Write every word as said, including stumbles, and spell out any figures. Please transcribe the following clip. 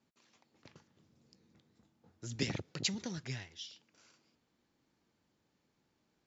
сбер почему ты лагаешь